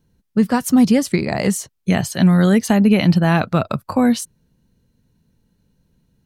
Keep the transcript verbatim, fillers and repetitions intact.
we've got some ideas for you guys. Yes, and we're really excited to get into that. But of course,